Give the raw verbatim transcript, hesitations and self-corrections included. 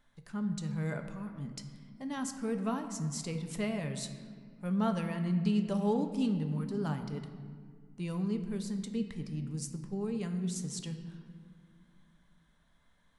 to come to her apartment and ask her advice in state affairs. Her mother and indeed the whole kingdom were delighted. The only person to be pitied was the poor younger sister,